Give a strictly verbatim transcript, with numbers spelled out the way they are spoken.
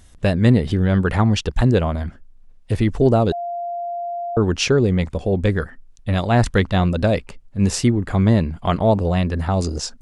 That minute he remembered how much depended on him. If he pulled out, it would surely make the hole bigger, and at last break down the dike, and the sea would come in on all the land and houses.